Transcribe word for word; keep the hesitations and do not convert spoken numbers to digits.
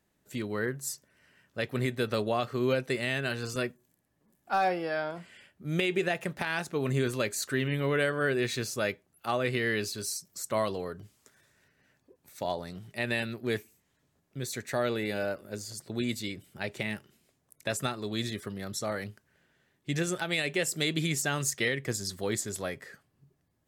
few words. Like when he did the wahoo at the end, I was just like, oh, uh, yeah. Maybe that can pass, but when he was like screaming or whatever, it's just like, all I hear is just Star-Lord falling. And then with Mister Charlie uh, as Luigi, I can't. That's not Luigi for me. I'm sorry. He doesn't, I mean, I guess maybe he sounds scared because his voice is like